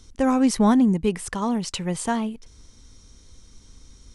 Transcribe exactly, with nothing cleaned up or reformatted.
They're always wanting the big scholars to recite.